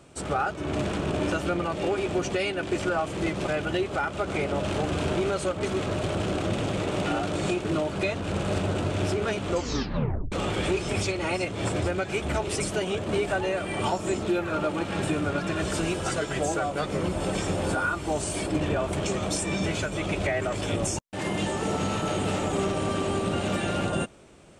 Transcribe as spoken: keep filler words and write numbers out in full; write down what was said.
Squad. Das heißt, wenn wir dann da irgendwo stehen, ein bisschen auf die Prärie Papa gehen und, und immer so ein bisschen äh, hinten nachgehen, ist immer hinten offen. Richtig schön eine. Und wenn wir Glück haben, siehst du da hinten irgendeine Aufwegtürme oder Wolkentürme, was die nicht so hinten so vorne auf, so Amboss irgendwie aufgehen. Das schaut wirklich geil aus.